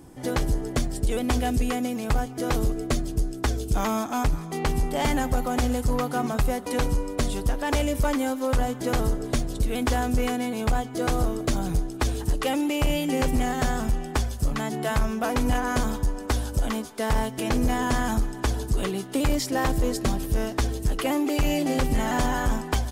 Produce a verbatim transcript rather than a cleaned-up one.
Sijui ningambia nini watu. Uh uh. Tena kwako nilikuwa kama fiatu. Nachotaka nilifanya over right. Sijui nitambia nini watu. uh. I can't believe now. Unatamba now. Unitake now. Really this life is not fair. I can't believe now.